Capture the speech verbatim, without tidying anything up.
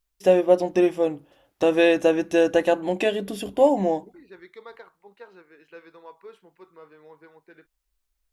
Si t'avais pas ton téléphone, t'avais, t'avais ta, ta carte bancaire et tout sur toi au moins? Oui, j'avais que ma carte bancaire, j'avais, je l'avais dans ma poche, mon pote m'avait enlevé mon téléphone.